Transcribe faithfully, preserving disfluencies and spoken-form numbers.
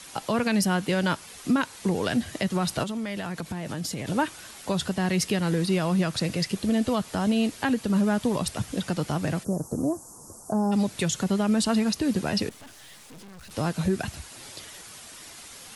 organisaationa mä luulen, että vastaus on meille aika päivänselvä, koska tämä riskianalyysi ja ohjaukseen keskittyminen tuottaa niin älyttömän hyvää tulosta, jos katsotaan verokertymiä. Mutta jos katsotaan myös asiakastyytyväisyyttä, niin tulokset on aika hyvät.